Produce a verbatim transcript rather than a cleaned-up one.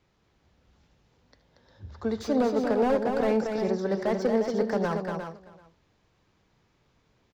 Включи новый канал, украинский развлекательный телеканал.